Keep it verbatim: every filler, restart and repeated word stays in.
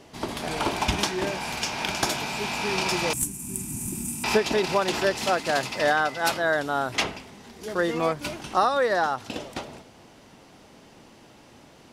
sixteen twenty-six, okay. Yeah, out there in uh, Creedmoor. Oh yeah.